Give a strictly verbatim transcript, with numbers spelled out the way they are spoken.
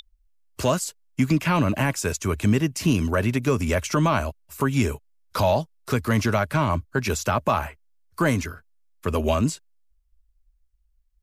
Plus, you can count on access to a committed team ready to go the extra mile for you. Call, click Grainger dot com, or just stop by. Grainger, for the ones